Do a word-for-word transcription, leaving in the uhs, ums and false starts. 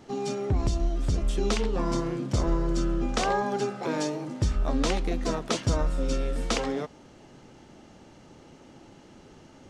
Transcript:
For too long, don't go to bed. I'll make a cup of coffee for you.